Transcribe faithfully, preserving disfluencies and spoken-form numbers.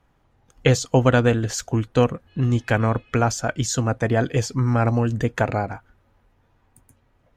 Es obra del escultor Nicanor Plaza y su material es mármol de Carrara.